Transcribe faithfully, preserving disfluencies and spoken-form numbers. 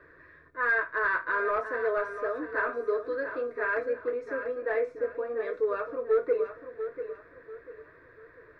A, a, a nossa relação, tá? Mudou tudo aqui em casa e por isso eu vim dar esse depoimento. O Afrogoto, ele...